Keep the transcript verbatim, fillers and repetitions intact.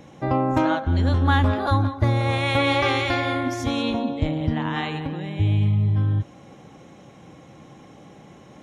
giọt nước mắt không tên xin để lại quên.